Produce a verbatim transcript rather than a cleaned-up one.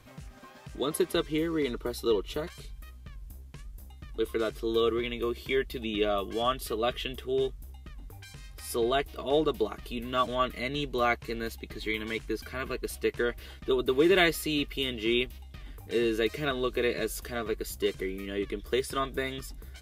Once it's up here, we're going to press a little check. Wait for that to load. We're going to go here to the uh, wand selection tool. Select all the black. You do not want any black in this because you're going to make this kind of like a sticker. The, the way that I see P N G is I kind of look at it as kind of like a sticker. You know, you can place it on things,